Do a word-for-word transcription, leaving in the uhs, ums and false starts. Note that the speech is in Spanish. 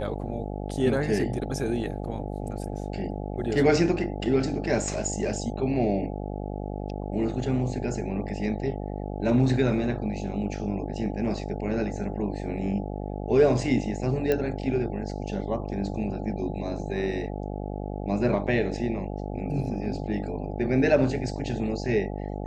o como quiera Ok, sentirme ese día, como, no sé, es ok. Que curioso. igual siento que, que igual siento que as- así, así como uno escucha música según lo que siente, la música también la condiciona mucho según lo que siente, ¿no? Si te pones la lista de reproducción y, o digamos, sí, si estás un día tranquilo y te pones a escuchar rap, tienes como esa actitud más de, más de rapero, ¿sí? ¿No? No sé si me Ujú. explico. Depende de la música que escuches, uno se